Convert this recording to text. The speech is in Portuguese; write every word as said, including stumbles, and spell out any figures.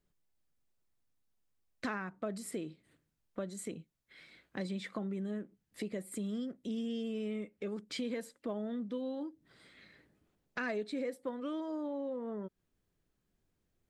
Tá, pode ser. Pode ser. A gente combina, fica assim, e eu te respondo. Ah, eu te respondo